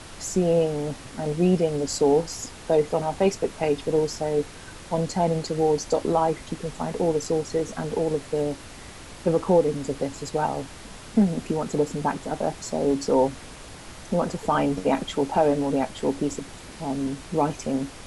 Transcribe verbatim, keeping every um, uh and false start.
seeing and reading the source, both on our Facebook page, but also on turning towards dot life. You can find all the sources and all of the, the recordings of this as well. If you want to listen back to other episodes, or you want to find the actual poem or the actual piece of um, writing